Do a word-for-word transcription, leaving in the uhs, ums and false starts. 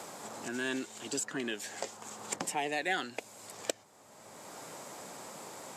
And then I just kind of tie that down.